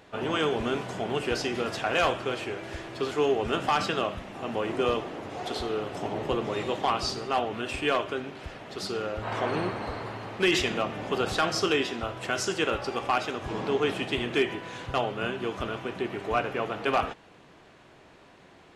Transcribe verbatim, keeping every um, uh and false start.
因为我们恐龙学是一个材料科学，就是说我们发现了某一个就是恐龙或者某一个化石，那我们需要跟就是同类型的或者相似类型的全世界的这个发现的恐龙都会去进行对比，那我们有可能会对比国外的标本，对吧？